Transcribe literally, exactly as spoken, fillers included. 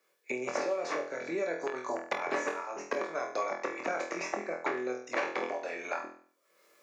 Iniziò la sua carriera come comparsa, alternando l'attività artistica a quella di fotomodella.